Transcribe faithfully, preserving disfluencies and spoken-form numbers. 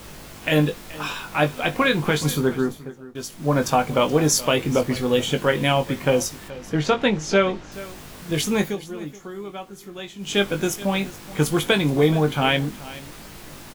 And I, I put it in questions for the group. I just want to talk about what is Spike and Buffy's relationship right now, because there's something so there's something that feels really true about this relationship at this point, because we're spending way more time